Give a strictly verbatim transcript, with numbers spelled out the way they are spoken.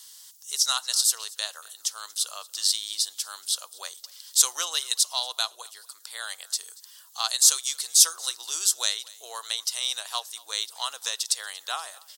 it's not necessarily better in terms of disease, in terms of weight. So really, it's all about what you're comparing it to. Uh, and so you can certainly lose weight or maintain a healthy weight on a vegetarian diet.